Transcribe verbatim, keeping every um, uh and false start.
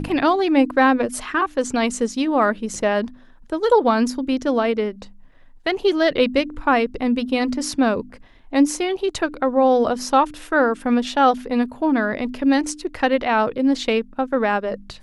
"I can only make rabbits half as nice as you are," he said. "The little ones will be delighted." Then he lit a big pipe and began to smoke, and soon he took a roll of soft fur from a shelf in a corner and commenced to cut it out in the shape of a rabbit.